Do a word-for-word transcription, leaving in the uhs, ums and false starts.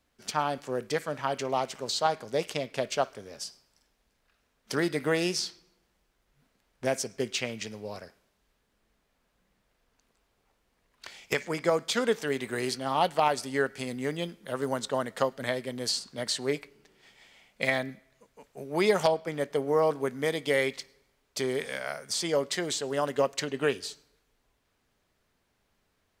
time for a different hydrological cycle. They can't catch up to this. Three degrees, that's a big change in the water. If we go two to three degrees, now I advise the European Union, everyone's going to Copenhagen this next week, and we are hoping that the world would mitigate to uh, C O two so we only go up two degrees.